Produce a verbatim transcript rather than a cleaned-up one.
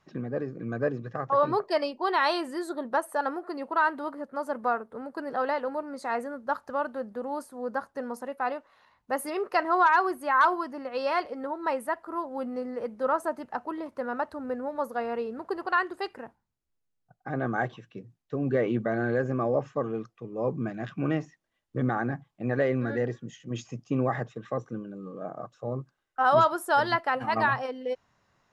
المدارس المدارس بتاعتك هو انت. ممكن يكون عايز يشغل، بس انا ممكن يكون عنده وجهة نظر برضه، وممكن الاولياء الامور مش عايزين الضغط برضه، الدروس وضغط المصاريف عليهم. بس يمكن هو عاوز يعود العيال ان هم يذاكروا، وان ال- الدراسة تبقى كل اهتماماتهم من هم صغيرين. ممكن يكون عنده فكرة. انا معاكي في كده، تقوم جاي يبقى انا لازم اوفر للطلاب مناخ مناسب. بمعنى ان الاقي مم. المدارس مش مش ستين واحد في الفصل من الاطفال، مش هو بص اقول لك على حاجة، على بعض.